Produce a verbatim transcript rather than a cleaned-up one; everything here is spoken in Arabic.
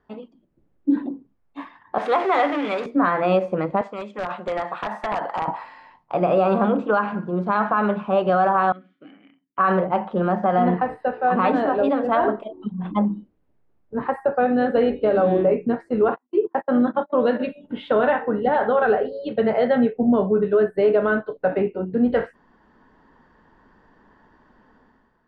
اصل احنا لازم نعيش مع ناس، ما ينفعش نعيش لوحدنا، فحاسه هبقى لا يعني هموت لوحدي، مش هعرف اعمل حاجه ولا هعرف اعمل اكل انا مثلا. حاسه هعيش فعلا لو وحيده، مش هعرف كده اتكلم مع حد. انا حاسه فعلا ان انا زيك كده، لو لقيت نفسي لوحدي حاسه ان انا هخرج اجري في الشوارع كلها ادور على اي بني ادم يكون موجود، اللي هو ازاي يا جماعه انتوا اختفيتوا ادوني تفسير.